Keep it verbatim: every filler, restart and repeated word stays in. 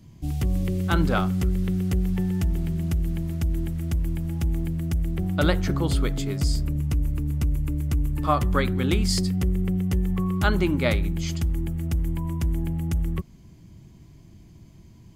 and up. Electrical switches. Park brake released and engaged.